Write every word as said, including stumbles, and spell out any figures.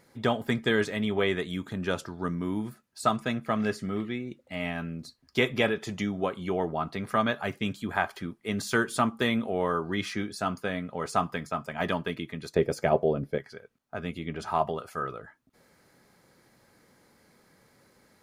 don't think there's any way that you can just remove something from this movie and get get it to do what you're wanting from it. I think you have to insert something or reshoot something or something, something. I don't think you can just take a scalpel and fix it. I think you can just hobble it further.